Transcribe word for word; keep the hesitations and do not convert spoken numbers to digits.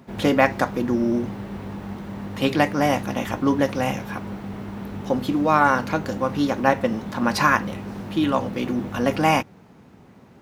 playback กลับไปดูเทคแรกๆก็ได้ครับรูปแรกๆครับผมคิดว่าถ้าเกิดว่าพี่อยากได้เป็นธรรมชาติเนี่ยพี่ลองไปดูอันแรกๆ